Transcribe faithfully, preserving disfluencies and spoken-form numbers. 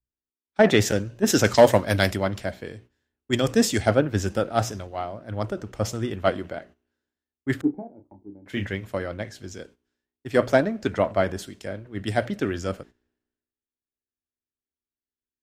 Hi Jason, this is a call from N ninety-one Cafe. We noticed you haven't visited us in a while and wanted to personally invite you back. We've prepared a complimentary drink for your next visit. If you're planning to drop by this weekend, we'd be happy to reserve a